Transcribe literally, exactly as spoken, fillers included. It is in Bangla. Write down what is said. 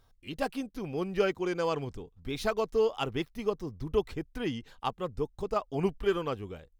এটা কিন্তু মন জয় করে নেওয়ার মতো। পেশাগত আর ব্যক্তিগত দুটো ক্ষেত্রেই আপনার দক্ষতা অনুপ্রেরণা যোগায়।